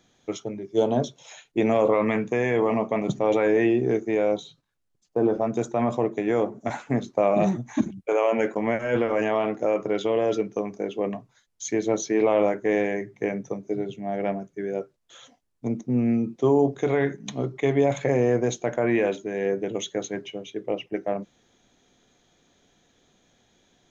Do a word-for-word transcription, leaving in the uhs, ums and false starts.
condiciones. Y no, realmente, bueno, cuando estabas ahí decías, este elefante está mejor que yo. Estaba, le daban de comer, le bañaban cada tres horas, entonces, bueno, si es así, la verdad que, que entonces es una gran actividad. ¿Tú qué, re, qué viaje destacarías de, de los que has hecho, así para explicarme?